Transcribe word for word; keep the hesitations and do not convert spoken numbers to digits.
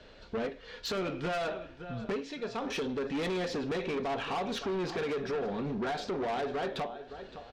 right? So the basic assumption that the N E S is making about how the screen is going to get drawn, raster-wise, right, top,